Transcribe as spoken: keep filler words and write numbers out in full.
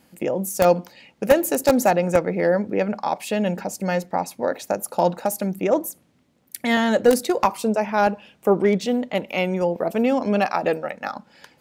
fields. So within system settings over here, we have an option in Customize ProsperWorks that's called Custom Fields. And those two options I had for region and annual revenue, I'm going to add in right now.